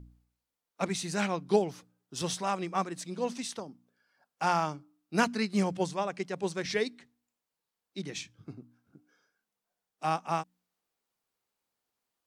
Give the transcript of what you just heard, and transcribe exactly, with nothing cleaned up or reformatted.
aby si zahral golf so slávnym americkým golfistom. A na tri dní ho pozval a keď ťa pozve šejk, ideš. A, a